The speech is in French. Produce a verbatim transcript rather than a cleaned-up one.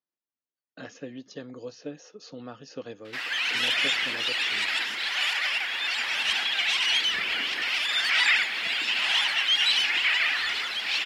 À sa huitième grossesse, son mari se révolte et accepte son avortement.